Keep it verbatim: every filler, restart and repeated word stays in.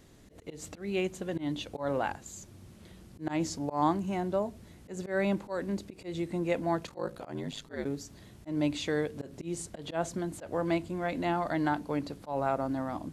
is three eighths of an inch or less. Nice long handle is very important because you can get more torque on your screws and make sure that these adjustments that we're making right now are not going to fall out on their own.